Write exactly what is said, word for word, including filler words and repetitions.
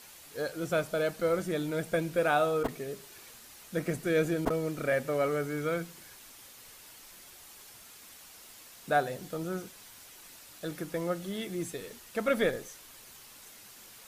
Eh, o sea, estaría peor si él no está enterado de que, de que estoy haciendo un reto o algo así, ¿sabes? Dale, entonces, el que tengo aquí dice, ¿qué prefieres?